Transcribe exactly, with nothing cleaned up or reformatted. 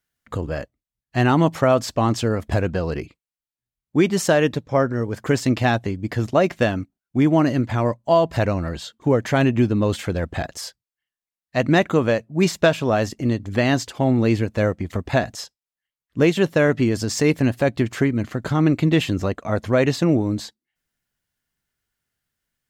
Covet, and I'm a proud sponsor of Petability. We decided to partner with Chris and Kathy because, like them, we want to empower all pet owners who are trying to do the most for their pets. At MetCovet, we specialize in advanced home laser therapy for pets. Laser therapy is a safe and effective treatment for common conditions like arthritis and wounds,